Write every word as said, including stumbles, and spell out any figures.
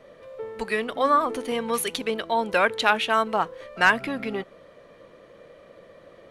Bugün on altı Temmuz iki bin on dört Çarşamba, Merkür günü.